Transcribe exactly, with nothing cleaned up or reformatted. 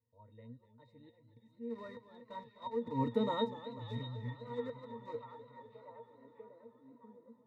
Orlando आशिल्ल्या Disney world पार्कात पावल दवरतनाच